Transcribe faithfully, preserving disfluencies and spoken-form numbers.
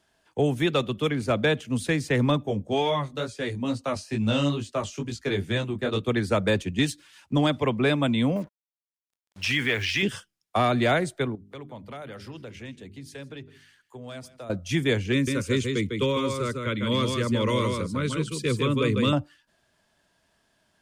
Ouvida a doutora Elizabeth, não sei se a irmã concorda, se a irmã está assinando, está subscrevendo o que a doutora Elizabeth diz, não é problema nenhum divergir, aliás, pelo, pelo contrário, ajuda a gente aqui sempre com esta divergência respeitosa, carinhosa e amorosa, mas observando a irmã